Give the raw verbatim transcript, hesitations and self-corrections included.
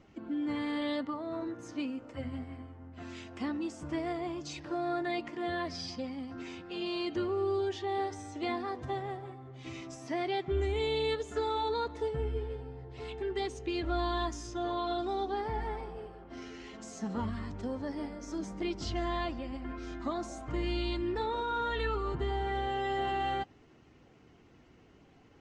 Під небом цвіте, там містечко найкраще і дуже святе, серед нив золотих, де співа соловей, сватове зустрічає гостинно людей.